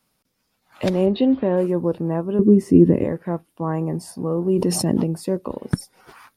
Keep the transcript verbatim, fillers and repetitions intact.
An engine failure would inevitably see the aircraft flying in slowly descending circles.